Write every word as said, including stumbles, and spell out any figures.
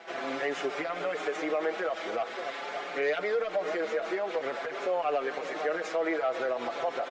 ensuciando excesivamente la ciudad. Eh, ha habido una concienciación con respecto a las deposiciones sólidas de las mascotas.